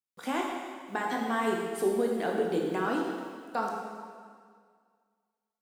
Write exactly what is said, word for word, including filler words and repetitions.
khác, bà Thanh Mai, phụ huynh ở Bình Định nói, con